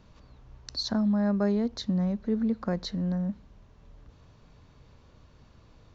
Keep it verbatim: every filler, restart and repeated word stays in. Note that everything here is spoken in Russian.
самая обаятельная и привлекательная